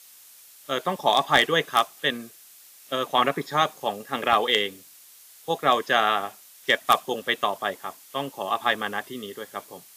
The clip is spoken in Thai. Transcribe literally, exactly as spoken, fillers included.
เออต้องขออภัยด้วยครับเป็นเออความรับผิดชอบของทางเราเองพวกเราจะเก็บปรับปรุงไปต่อไปครับต้องขออภัยมาณที่นี้ด้วยครับผม